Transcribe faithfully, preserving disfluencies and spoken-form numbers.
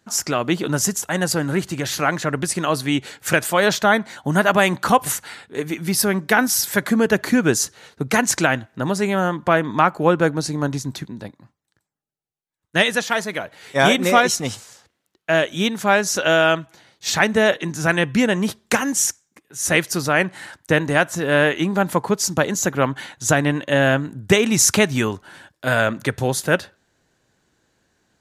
glaube ich, und da sitzt einer so ein richtiger Schrank, schaut ein bisschen aus wie Fred Feuerstein und hat aber einen Kopf wie, wie so ein ganz verkümmerter Kürbis, so ganz klein. Da muss ich immer bei Mark Wahlberg muss ich immer an diesen Typen denken. Naja, ist ja scheißegal. Ja, jedenfalls, nee, ich nicht. Äh, jedenfalls äh, scheint er in seiner Birne nicht ganz safe zu sein, denn der hat äh, irgendwann vor kurzem bei Instagram seinen äh, Daily Schedule äh, gepostet.